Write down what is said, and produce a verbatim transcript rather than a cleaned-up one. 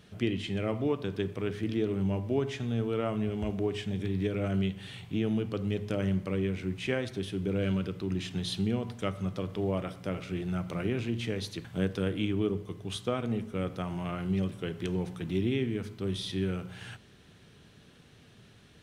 Перечень работ – это профилируем обочины, выравниваем обочины грейдерами, и мы подметаем проезжую часть, то есть убираем этот уличный смет, как на тротуарах, так же и на проезжей части. Это и вырубка кустарника, там мелкая пиловка деревьев, то есть